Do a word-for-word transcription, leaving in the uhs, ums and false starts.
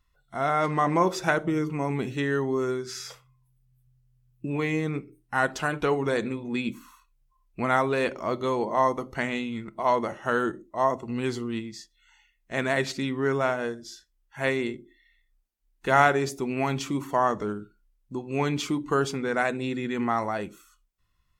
Uh, my most happiest moment here was when I turned over that new leaf. When I let go all the pain, all the hurt, all the miseries, and actually realize, hey, God is the one true Father, the one true person that I needed in my life.